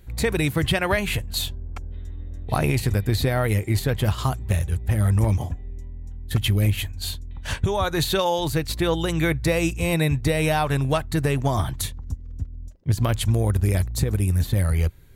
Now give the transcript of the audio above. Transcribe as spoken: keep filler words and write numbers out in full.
activity for generations. Why is it that this area is such a hotbed of paranormal situations? Who are the souls that still linger day in and day out, and what do they want? There's much more to the activity in this area